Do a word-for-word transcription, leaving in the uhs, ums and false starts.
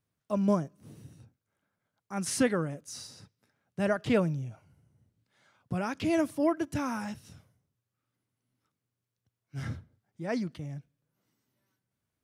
a month on cigarettes that are killing you. But I can't afford to tithe. Yeah, you can.